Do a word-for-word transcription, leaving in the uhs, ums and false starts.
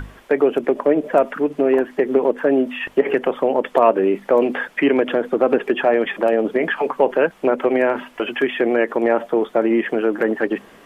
tego, że do końca trudno jest jakby ocenić, jakie to są odpady i stąd firmy często zabezpieczają się, dając większą kwotę, natomiast rzeczywiście my jako miasto ustaliliśmy, że w granicach gdzieś